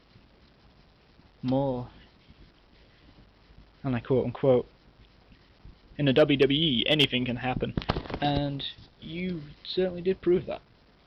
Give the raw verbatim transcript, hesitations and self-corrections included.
more, and I quote unquote, in the W W E anything can happen, and you certainly did prove that.